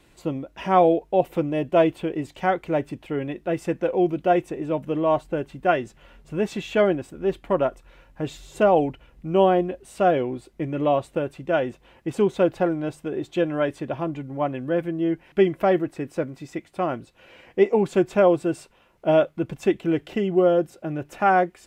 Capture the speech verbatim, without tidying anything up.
them how often their data is calculated through, and it, they said that all the data is of the last thirty days. So this is showing us that this product has sold nine sales in the last thirty days. It's also telling us that it's generated one hundred and one in revenue, been favorited seventy-six times. It also tells us uh, the particular keywords and the tags